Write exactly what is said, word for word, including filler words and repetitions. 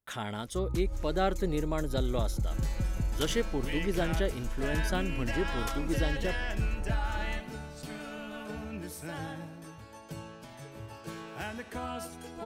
खाणाचो एक पदार्थ निर्माण जाल्लो आसता. जशें पुर्तुगीजांच्या इन्फ्लुएन्सान म्हणजे पुर्तुगीजांच्या